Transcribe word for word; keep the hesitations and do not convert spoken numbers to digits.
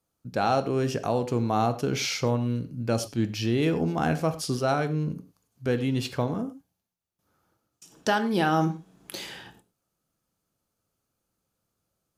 dadurch automatisch schon das Budget, um einfach zu sagen, Berlin, ich komme? Dann ja.